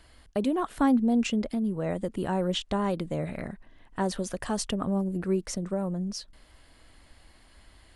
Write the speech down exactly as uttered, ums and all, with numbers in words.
I do not find mentioned anywhere that the Irish dyed their hair, as was the custom among the Greeks and Romans.